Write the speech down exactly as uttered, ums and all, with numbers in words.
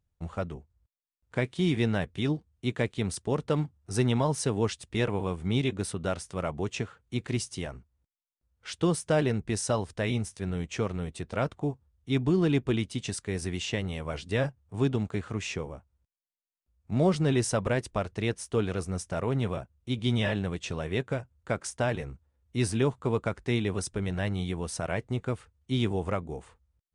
ходу. Какие вина пил и каким спортом занимался вождь первого в мире государства рабочих и крестьян? Что Сталин писал в таинственную черную тетрадку, и было ли политическое завещание вождя выдумкой Хрущева? Можно ли собрать портрет столь разностороннего и гениального человека, как Сталин, из легкого коктейля воспоминаний его соратников и его врагов?